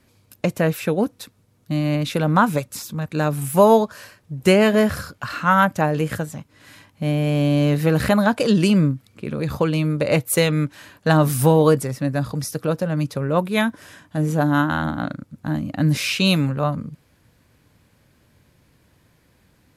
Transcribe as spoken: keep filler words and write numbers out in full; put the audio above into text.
את האפשרות של המוות, זאת אומרת, לעבור דרך התהליך הזה. ולכן רק אלים, כאילו, יכולים בעצם לעבור את זה. זאת אומרת, אנחנו מסתכלות על המיתולוגיה, אז האנשים, לא...